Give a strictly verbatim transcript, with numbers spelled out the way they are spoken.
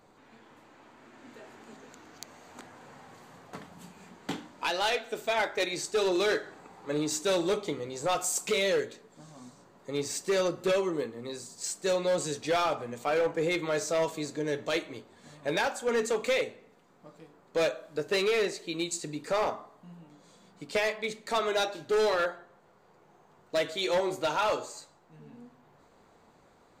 I like the fact that he's still alert, and he's still looking, and he's not scared. And he's still a Doberman, and he still knows his job, and if I don't behave myself, he's going to bite me. And that's when it's okay. Okay. But the thing is, he needs to be calm. Mm-hmm. He can't be coming at the door like he owns the house.